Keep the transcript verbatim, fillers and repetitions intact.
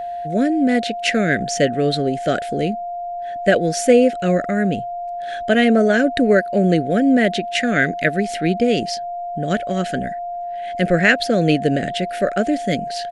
"One magic charm," said Rosalie thoughtfully, "that will save our army. But I am allowed to work only one magic charm every three days, not oftener. And perhaps I'll need the magic for other things."